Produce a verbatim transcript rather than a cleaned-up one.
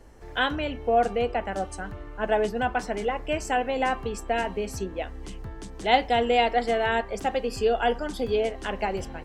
amb el port de Catarroja a través d'una passarel·la que salve la pista de Silla. L'alcalde ha traslladat esta petició al conseller Arcadi Espanya.